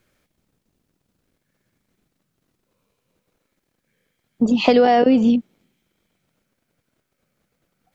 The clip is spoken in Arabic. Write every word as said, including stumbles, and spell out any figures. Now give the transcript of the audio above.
دي حلوة أوي دي.